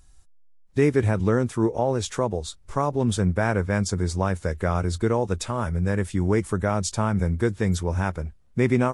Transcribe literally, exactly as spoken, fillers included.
David had learned through all his troubles, problems and bad events of his life that God is good all the time and that if you wait for God's time then good things will happen, maybe not